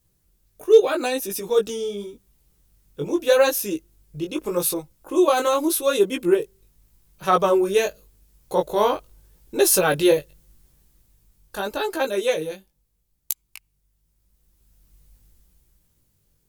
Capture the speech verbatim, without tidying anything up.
Kuruwa nan sisi hɔ dinn. Emu biara si didipono so. Kuruwa no ahosuo yɛ bibire, ahabanmono, kɔkɔɔ ne sradeɛ. Kantanka na ɛyɛeɛ.